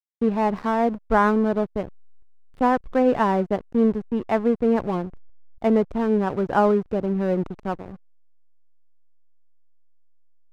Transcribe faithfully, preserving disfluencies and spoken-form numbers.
He had hard, brown little fists, sharp gray eyes that seemed to see everything at once, and a tongue that was always getting her into trouble.